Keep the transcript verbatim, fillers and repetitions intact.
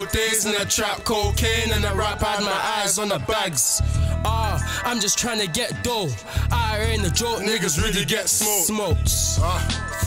Days in the trap, cocaine and the rap, had my eyes on the bags. Ah, uh, I'm just trying to get dough. I ain't a joke, niggas really get smoked. Smokes. Uh.